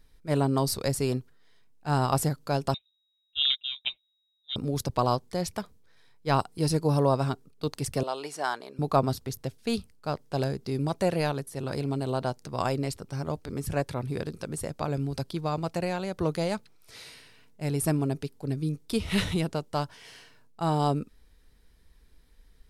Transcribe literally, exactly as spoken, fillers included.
Meillä on noussut esiin ää, asiakkailta muusta palautteesta. Ja jos joku haluaa vähän tutkiskella lisää, niin mukamas piste fi kautta löytyy materiaalit. Siellä on ilmainen ladattava aineisto tähän oppimisretron hyödyntämiseen ja paljon muuta kivaa materiaalia, blogeja. Eli semmoinen pikkuinen vinkki. ja tota, ähm,